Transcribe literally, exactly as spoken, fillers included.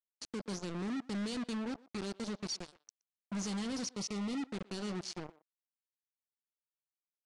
totes del món també han tingut pilotes oficials, dissenyades especialment per cada edició.